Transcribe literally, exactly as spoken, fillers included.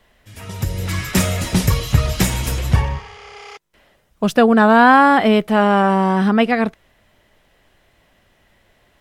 Osteguna da eta hamaikak